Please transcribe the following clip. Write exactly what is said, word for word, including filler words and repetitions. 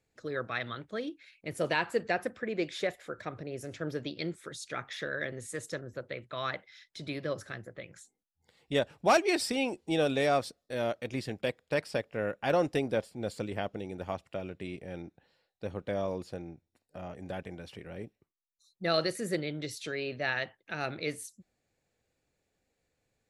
or bi-monthly. And so that's a, that's a pretty big shift for companies in terms of the infrastructure and the systems that they've got to do those kinds of things. Yeah. While we are seeing, you know, layoffs, uh, at least in tech tech sector, I don't think that's necessarily happening in the hospitality and the hotels and uh, in that industry, right? No, this is an industry that um, is